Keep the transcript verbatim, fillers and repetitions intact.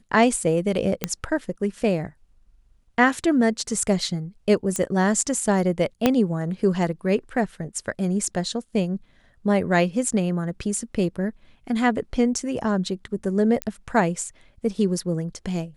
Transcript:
I say that it is perfectly fair." After much discussion, it was at last decided that anyone who had a great preference for any special thing might write his name on a piece of paper and have it pinned to the object with the limit of price that he was willing to pay.